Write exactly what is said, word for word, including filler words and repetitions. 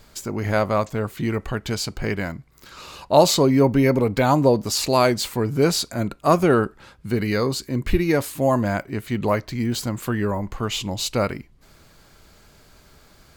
that we have out there for you to participate in. Also, you'll be able to download the slides for this and other videos in P D F format if you'd like to use them for your own personal study.